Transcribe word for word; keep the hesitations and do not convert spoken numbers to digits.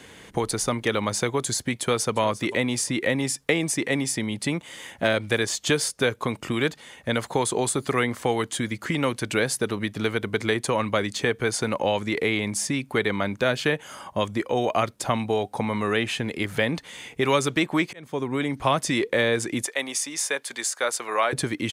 Reporter Samkelo Maseko to speak to us about the N E C A N C N E C meeting uh, that has just uh, concluded, and of course also throwing forward to the keynote address that will be delivered a bit later on by the chairperson of the A N C, Gwede Mantashe, of the O R Tambo commemoration event. It was a big weekend for the ruling party as its N E C set to discuss a variety of issues